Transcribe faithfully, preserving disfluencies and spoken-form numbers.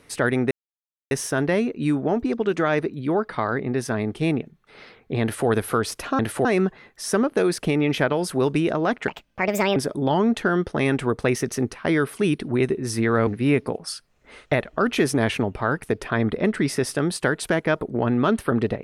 Starting this Sunday, you won't be able to drive your car into Zion Canyon. And for the first time, some of those Canyon shuttles will be electric. Part of Zion's long-term plan to replace its entire fleet with zero vehicles. At Arches National Park, the timed entry system starts back up one month from today.